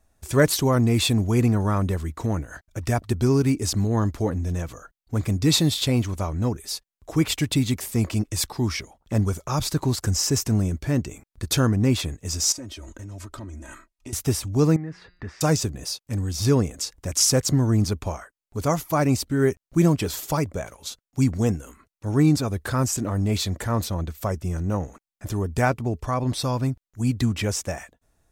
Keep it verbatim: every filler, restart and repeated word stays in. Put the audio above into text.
threats to our nation waiting around every corner, adaptability is more important than ever. When conditions change without notice, quick strategic thinking is crucial. And with obstacles consistently impending, determination is essential in overcoming them. It's this willingness, decisiveness, and resilience that sets Marines apart. With our fighting spirit, we don't just fight battles, we win them. Marines are the constant our nation counts on to fight the unknown. And through adaptable problem solving, we do just that.